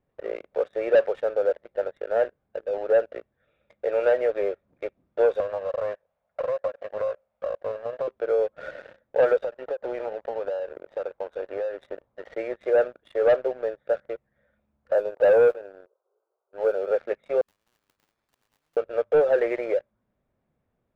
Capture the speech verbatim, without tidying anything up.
eh, por seguir apoyando al artista nacional, al laburante, en un año que, que todos llamamos de re, re particular para todo el mundo, pero bueno, los artistas tuvimos un poco la, esa responsabilidad de, de seguir llevando, llevando un mensaje alentador, y, bueno, reflexión. No todo es alegría,